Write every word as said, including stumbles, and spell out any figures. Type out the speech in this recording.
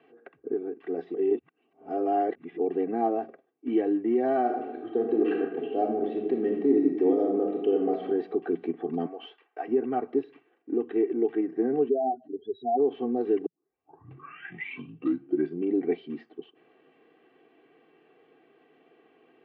eh, a dar before de nada. Y al día, justamente lo que reportábamos recientemente, te voy a dar un dato todavía más fresco que el que informamos ayer martes, lo que, lo que tenemos ya procesado son más de tres mil registros.